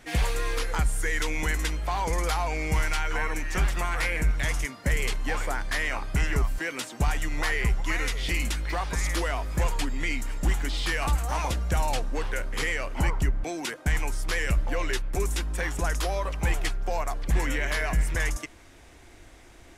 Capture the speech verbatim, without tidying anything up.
I say the women fall out when I let them touch my hand. Acting bad, yes I am. In your feelings, why you mad? Get a G, drop a square, fuck with me, we could share. I'm a dog, what the hell? Lick your booty, ain't no smell. Yo, let pussy taste like water, make it fart, I pull your hair, smack it.